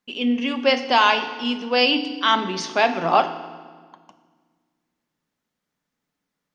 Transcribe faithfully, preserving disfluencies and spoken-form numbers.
unrhyw beth da i ddweud am Mis Chwefror?